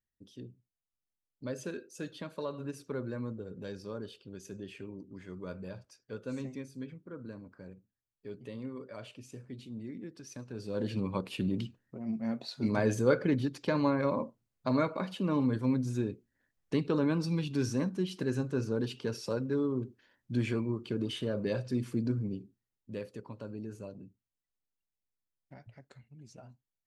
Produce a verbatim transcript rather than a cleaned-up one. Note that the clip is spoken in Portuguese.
Aqui. Mas você você tinha falado desse problema da- das horas que você deixou o jogo aberto. Eu também tenho Sim. esse mesmo problema, cara. Eu tenho, eu acho que cerca de mil e oitocentas horas no Rocket League. É é absurdo. Mas eu acredito que a maior, a maior parte não, mas vamos dizer, tem pelo menos umas duzentas, trezentas horas que é só do, do jogo que eu deixei aberto e fui dormir. Deve ter contabilizado. Caraca, bizarro.